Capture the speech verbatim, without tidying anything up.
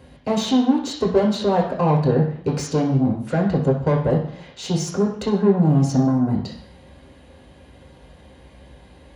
As she reached the bench-like altar extending in front of the pulpit, she slipped to her knees a moment.